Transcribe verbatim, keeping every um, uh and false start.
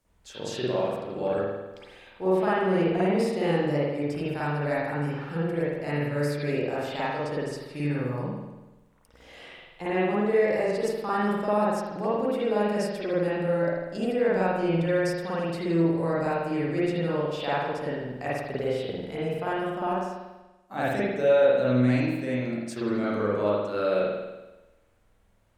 Tip off the water. Well, finally, I understand that your team found the wreck on the hundredth anniversary of Shackleton's funeral. And I wonder, as just final thoughts, what would you like us to remember either about the Endurance twenty-two or about the original Shackleton expedition? Any final thoughts? I think the, the main thing to remember about the